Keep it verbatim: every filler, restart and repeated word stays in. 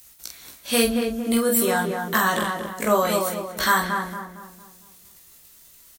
Hyn newyddion ar roedd pan.